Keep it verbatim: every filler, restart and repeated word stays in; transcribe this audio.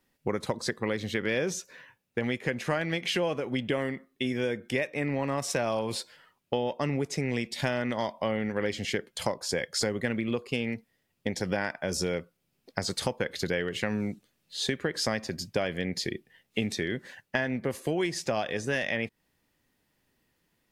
what a toxic relationship is, then we can try and make sure that we don't either get in one ourselves or unwittingly turn our own relationship toxic. So we're going to be looking into that as a as a topic today, which I'm super excited to dive into. into. And before we start, is there any